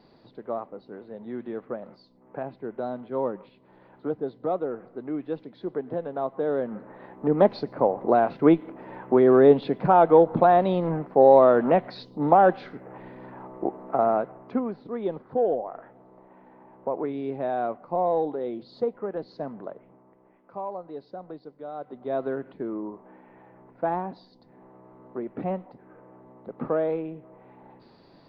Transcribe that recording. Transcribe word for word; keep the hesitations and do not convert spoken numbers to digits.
district officers, and you, dear friends. Pastor Don George was with his brother, the new district superintendent, out there in New Mexico last week. We were in Chicago planning for next March uh, two, three, and four, what we have called a sacred assembly. Call on the assemblies of God together to fast, repent, to pray,